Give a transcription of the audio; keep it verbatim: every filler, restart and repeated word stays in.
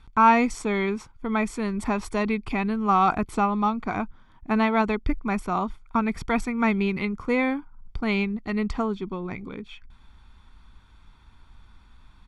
I, sirs, for my sins have studied canon law at Salamanca, and I rather pick myself on expressing my mean in clear, plain, and intelligible language.